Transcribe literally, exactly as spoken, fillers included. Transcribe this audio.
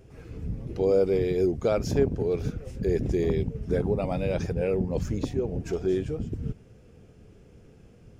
poder eh, educarse, poder este, de alguna manera generar un oficio, muchos de ellos.